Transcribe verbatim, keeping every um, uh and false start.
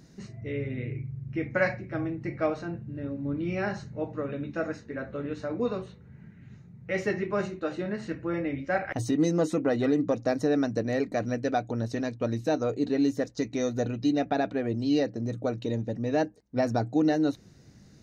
eh, que prácticamente causan neumonías o problemitas respiratorios agudos. Este tipo de situaciones se pueden evitar. Asimismo, subrayó la importancia de mantener el carnet de vacunación actualizado y realizar chequeos de rutina para prevenir y atender cualquier enfermedad. Las vacunas nos